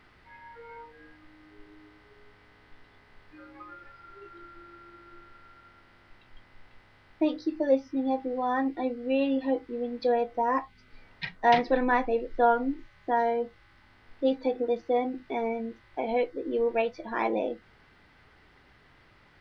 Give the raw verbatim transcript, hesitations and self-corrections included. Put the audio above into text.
Thank you for listening, everyone. I really hope you enjoyed that. Uh, it's one of my favourite songs, so please take a listen, and I hope that you will rate it highly.